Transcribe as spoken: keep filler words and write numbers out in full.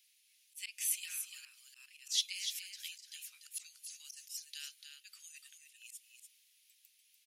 Sechs Jahre als stellvertretender Fraktionsvorsitzender der Grünen gewesen.